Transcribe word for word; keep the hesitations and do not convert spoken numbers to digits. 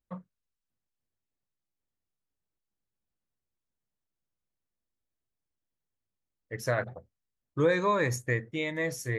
Exacto. Luego, este, tienes,